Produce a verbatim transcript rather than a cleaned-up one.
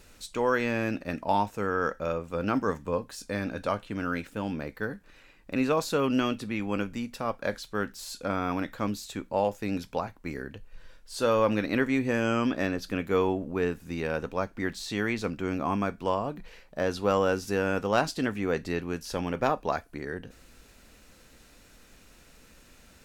historian and author of a number of books and a documentary filmmaker. And he's also known to be one of the top experts uh, when it comes to all things Blackbeard. So I'm going to interview him, and it's going to go with the uh, the Blackbeard series I'm doing on my blog, as well as uh, the last interview I did with someone about Blackbeard.